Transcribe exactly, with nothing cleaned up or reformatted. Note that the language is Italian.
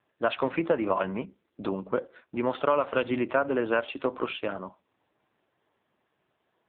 La sconfitta di Valmy, dunque, dimostrò la fragilità dell'esercito prussiano.